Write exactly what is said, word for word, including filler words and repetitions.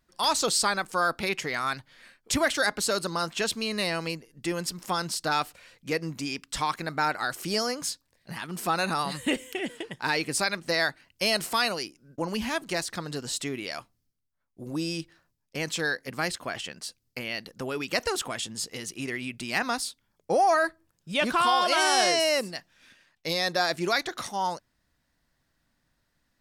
Also sign up for our Patreon. Two extra episodes a month, just me and Naomi doing some fun stuff, getting deep, talking about our feelings and having fun at home. uh, you can sign up there. And finally, when we have guests come into the studio, we answer advice questions. And the way we get those questions is either you D M us or you, you call, call in. And uh, if you'd like to call